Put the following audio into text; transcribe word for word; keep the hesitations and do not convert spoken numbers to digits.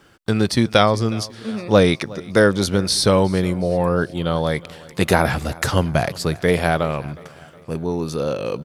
in the two thousands. Mm-hmm. Like there have just been so many more, you know, like they gotta have like comebacks. Like they had um like what was uh